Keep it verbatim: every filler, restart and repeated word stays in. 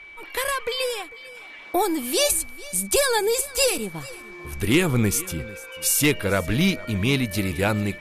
корабле. Он весь сделан из дерева. В древности все корабли имели деревянный